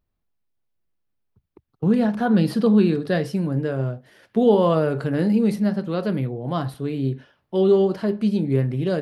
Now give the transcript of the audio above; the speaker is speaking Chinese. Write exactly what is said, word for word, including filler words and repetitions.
不会呀，他每次都会有在新闻的。不过可能因为现在他主要在美国嘛，所以欧洲它毕竟远离了